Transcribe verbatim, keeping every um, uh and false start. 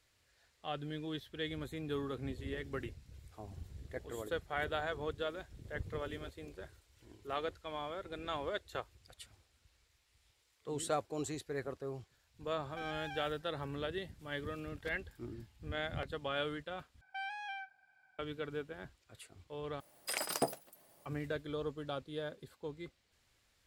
आदमी को स्प्रे की मशीन जरूर रखनी चाहिए एक बड़ी। हाँ, ट्रैक्टर वाली। उससे फ़ायदा है बहुत ज़्यादा ट्रैक्टर वाली मशीन से, लागत कम आवे और गन्ना होवे अच्छा। अच्छा, तो उससे आप कौन सी स्प्रे करते हो? वह ज़्यादातर हमला जी, माइक्रो न्यूट्रेंट में, अच्छा बायोवीटा भी कर देते हैं। अच्छा, और अमीडा क्लोरोपिड आती है इफको की,